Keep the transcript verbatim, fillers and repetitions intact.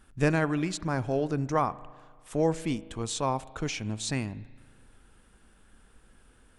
Then I released my hold and dropped four feet to a soft cushion of sand.